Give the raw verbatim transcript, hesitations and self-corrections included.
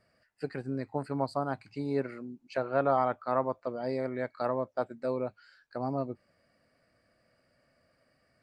فكرة إن يكون في مصانع كتير شغّالة على الكهربا الطبيعية اللي هي الكهربا بتاعة الدولة، كمان ما بت